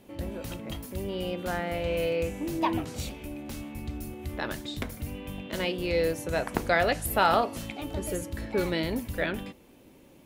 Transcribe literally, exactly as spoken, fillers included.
Okay, I need like... That much. That much. And I use, so that's garlic salt. This is cumin, ground